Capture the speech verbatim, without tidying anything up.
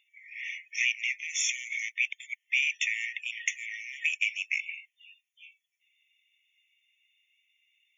I never saw how it could be turned into a movie anyway.